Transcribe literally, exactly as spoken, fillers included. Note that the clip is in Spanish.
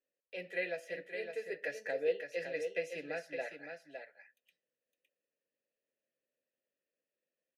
Entre las serpientes de cascabel es la especie más larga.